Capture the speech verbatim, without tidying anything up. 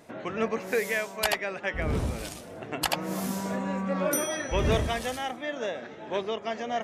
Pulni burniga qo'yganlar akamiz mana. Bozor qancha narx berdi? Bozor qancha narx